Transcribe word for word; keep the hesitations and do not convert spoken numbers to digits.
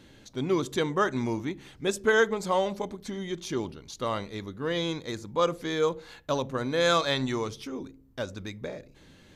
The newest Tim Burton movie, Miss Peregrine's Home for Peculiar Children, starring Ava Green, Asa Butterfield, Ella Purnell, and yours truly as the big baddie.